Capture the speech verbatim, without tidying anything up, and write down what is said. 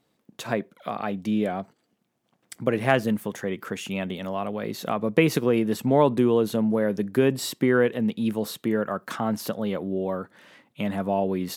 type uh, idea, but it has infiltrated Christianity in a lot of ways. Uh, but basically, this moral dualism where the good spirit and the evil spirit are constantly at war and have always